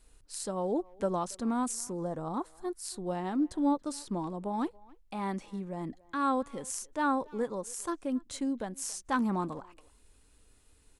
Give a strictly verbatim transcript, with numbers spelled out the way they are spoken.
So the Elastomos slid off and swam toward the smaller boy, and he ran out his stout little sucking tube and stung him on the leg.